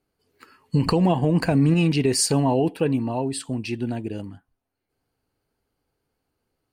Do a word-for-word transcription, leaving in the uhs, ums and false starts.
Um cão marrom caminha em direção a outro animal escondido na grama.